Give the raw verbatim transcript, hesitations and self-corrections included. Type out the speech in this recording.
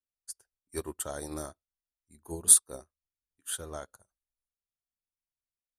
i ruczajna, i górska, i wszelaka.